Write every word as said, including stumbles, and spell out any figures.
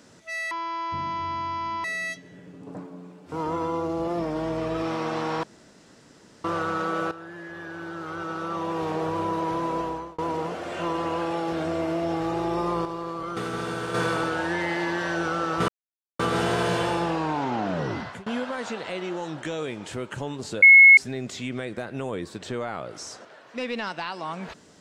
Imagine anyone going to a concert listening to you make that noise for two hours. Maybe not that long.